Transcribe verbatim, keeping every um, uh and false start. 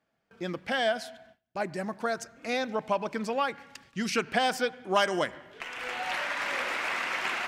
in the past by Democrats and Republicans alike. You should pass it right away.